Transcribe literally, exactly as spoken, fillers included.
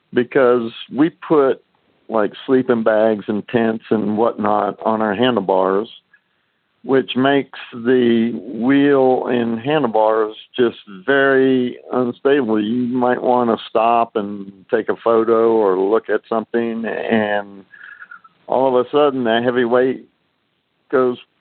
because we put like sleeping bags and tents and whatnot on our handlebars, which makes the wheel and handlebars just very unstable. You might want to stop and take a photo or look at something, and all of a sudden that heavy weight goes